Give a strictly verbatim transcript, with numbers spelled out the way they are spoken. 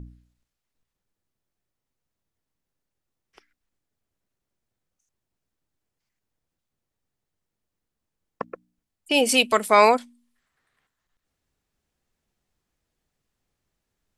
Sí, sí, por favor.